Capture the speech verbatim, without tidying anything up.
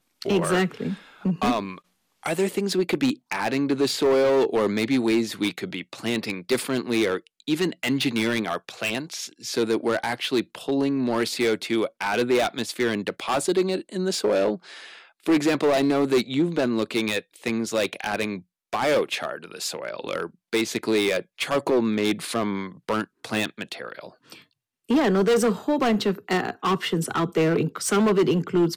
Or, exactly. Mm-hmm. Um, are there things we could be adding to the soil, or maybe ways we could be planting differently, or even engineering our plants so that we're actually pulling more C O two out of the atmosphere and depositing it in the soil? For example, I know that you've been looking at things like adding biochar to the soil, or basically a charcoal made from burnt plant material. Yeah, no, there's a whole bunch of uh, options out there. Some of it includes